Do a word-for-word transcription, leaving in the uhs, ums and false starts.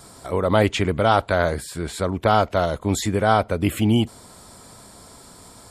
oramai celebrata, salutata, considerata, definita